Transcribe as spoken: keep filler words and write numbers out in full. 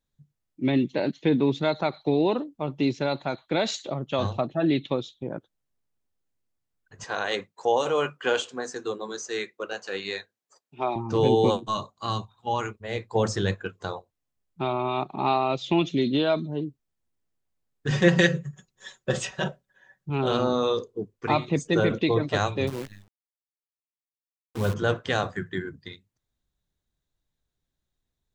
Mental, फिर दूसरा था कोर, और तीसरा था क्रस्ट, और हाँ। चौथा था लिथोस्फीयर। अच्छा, एक कोर और क्रस्ट में से दोनों में से एक होना चाहिए। हाँ हाँ, तो बिल्कुल। कोर, मैं कोर सिलेक्ट करता हूँ। आ, आ, सोच लीजिए आप भाई। अच्छा। अ, हाँ, आप ऊपरी फिफ्टी स्तर फिफ्टी को कर क्या सकते हो। बोलते हैं? मतलब क्या फिफ्टी फिफ्टी?